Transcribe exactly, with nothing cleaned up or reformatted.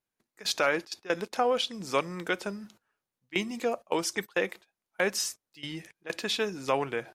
Gestalt der litauischen Sonnengöttin weniger ausgeprägt als die lettische Saule.